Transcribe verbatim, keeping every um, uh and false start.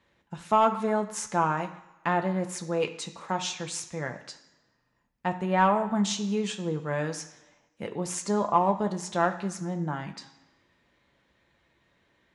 A fog-veiled sky added its weight to crush her spirit. At the hour when she usually rose, it was still all but as dark as midnight.